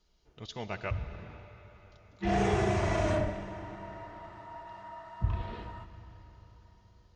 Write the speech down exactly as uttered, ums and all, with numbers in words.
Let's go back up.